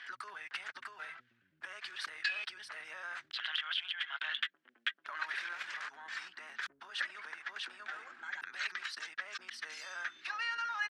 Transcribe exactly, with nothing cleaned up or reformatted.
Look away, can't look away. Beg you to stay, beg you to stay, yeah. Sometimes you're a stranger in my bed. Don't know if you love me or you want me dead. Push me away, push me away. Beg me to stay, beg me to stay, yeah. Call me in the morning.